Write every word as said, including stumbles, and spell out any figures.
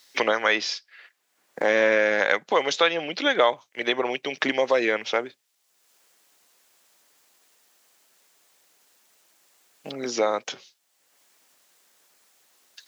né? Mas é, pô, é uma historinha muito legal. Me lembra muito um clima havaiano, sabe? Exato.